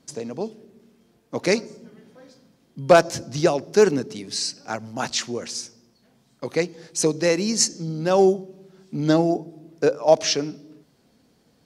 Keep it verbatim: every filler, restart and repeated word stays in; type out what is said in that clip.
sustainable, okay? But the alternatives are much worse, okay? So there is no, no uh, option